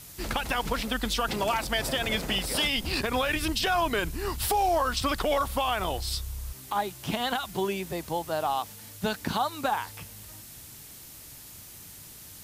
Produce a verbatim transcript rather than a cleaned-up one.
Cut down, pushing through construction. The last man standing is B C. And ladies and gentlemen, Forge to the quarterfinals. I cannot believe they pulled that off. The comeback